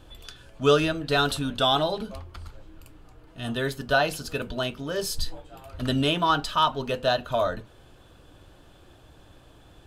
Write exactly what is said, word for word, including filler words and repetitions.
William down to Donald. And there's the dice. Let's get a blank list. And the name on top will get that card.